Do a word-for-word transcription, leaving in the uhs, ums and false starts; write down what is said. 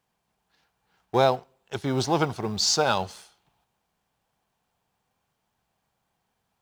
Well, if he was living for himself,